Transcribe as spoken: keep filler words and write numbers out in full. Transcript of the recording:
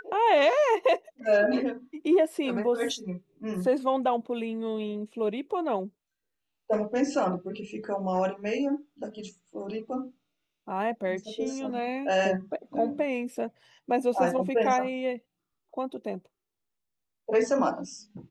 Ah, é? É, E assim, é bem voc- pertinho. Hum, vocês vão dar um pulinho em Floripa ou não? Estamos pensando, porque fica uma hora e meia daqui de Floripa. Ah, é A gente tá pertinho, pensando. né? É, Compe- é. Compensa. Mas vocês Ai, vão ficar compensa. aí quanto tempo? Três semanas.